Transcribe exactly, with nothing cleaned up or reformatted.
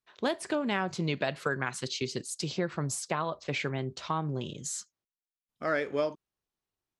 Let's go now to New Bedford, Massachusetts to hear from scallop fisherman Tom Lees. All right. Well,